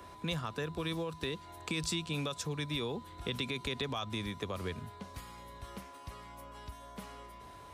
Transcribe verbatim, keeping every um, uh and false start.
আপনি হাতের পরিবর্তে কেচি কিংবা ছুরি দিয়েও এটিকে কেটে বাদ দিয়ে দিতে পারবেন।